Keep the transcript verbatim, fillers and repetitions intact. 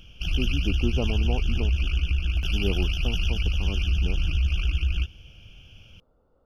Il s'agit de deux amendements identiques, numéro cinq cent quatre-vingt-dix-neuf